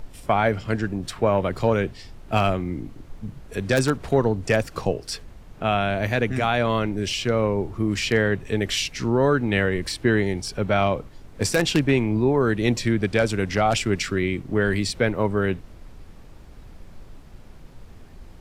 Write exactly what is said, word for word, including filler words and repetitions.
five hundred twelve. I called it um, a Desert Portal Death Cult. Uh, I had a mm. guy on the show who shared an extraordinary experience about essentially being lured into the desert of Joshua Tree, where he spent over a